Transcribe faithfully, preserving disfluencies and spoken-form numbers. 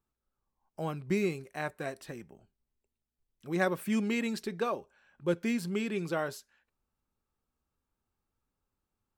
on being at that table. We have a few meetings to go, but these meetings are